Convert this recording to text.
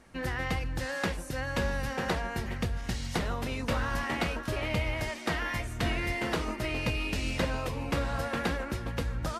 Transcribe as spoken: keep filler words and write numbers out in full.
Like the sun, tell me why can't I still be the one? Oh.